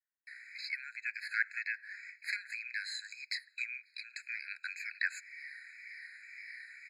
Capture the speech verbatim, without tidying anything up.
ich immer wieder gefragt werde, von wem das Lied im Intro am Anfang der Folge.